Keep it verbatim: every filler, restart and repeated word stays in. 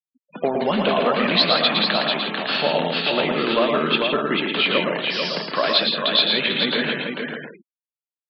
For one dollar, these items come with fall flavor lovers for free choice. Price and participation may vary.